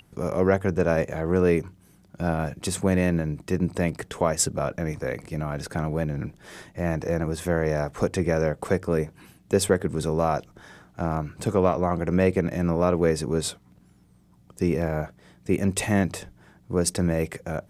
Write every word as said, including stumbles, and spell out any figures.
a record that I, I really uh, just went in and didn't think twice about anything. You know, I just kind of went in, and, and it was very uh, put together quickly. This record was a lot, um, took a lot longer to make, and in a lot of ways it was the, uh, the intent was to make a,